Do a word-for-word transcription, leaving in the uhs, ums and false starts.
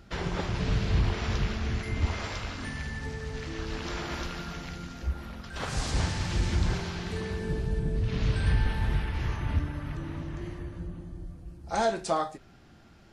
I had to talk to